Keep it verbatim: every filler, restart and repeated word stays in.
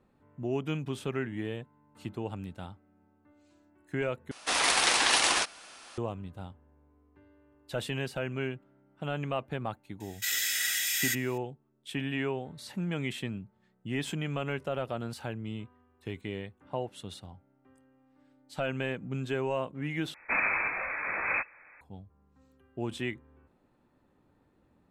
모든 부서를 위해 기도합니다. 교회학교 기도합니다. 자신의 삶을 하나님 앞에 맡기고 길이요 진리요 생명이신 예수님만을 따라가는 삶이 되게 하옵소서. 삶의 문제와 위기 속에 오직